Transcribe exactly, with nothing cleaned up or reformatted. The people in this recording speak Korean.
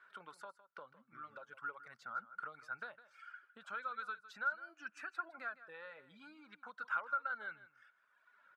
정도 썼던, 물론 나중에 돌려받긴 했지만 그런 기사인데, 저희가 그래서 지난주 최초 공개할 때 이 리포트 다뤄달라는